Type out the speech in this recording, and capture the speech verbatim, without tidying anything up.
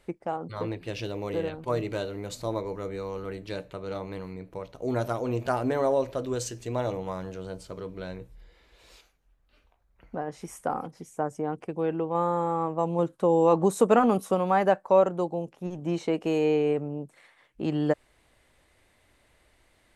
No, a piccante. me piace da morire. Poi Vero? ripeto, il mio stomaco proprio lo rigetta, però a me non mi importa. Una ta- ogni ta- almeno una volta due a settimana lo mangio senza problemi. Beh, ci sta, ci sta, sì, anche quello va, va molto a gusto, però non sono mai d'accordo con chi dice che mh, il